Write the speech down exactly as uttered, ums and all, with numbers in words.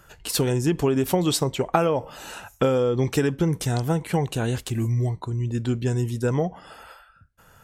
qui s'organisait pour les défenses de ceinture. Alors, euh, donc Caleb Plant qui est un vaincu en carrière, qui est le moins connu des deux, bien évidemment.